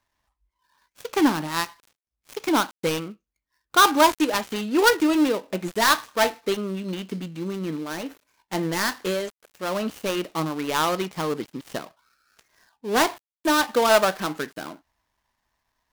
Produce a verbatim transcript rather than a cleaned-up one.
She cannot act. She cannot sing. God bless you, Essie. You are doing the exact right thing you need to be doing in life, and that is throwing shade on a reality television show. Let's not go out of our comfort zone.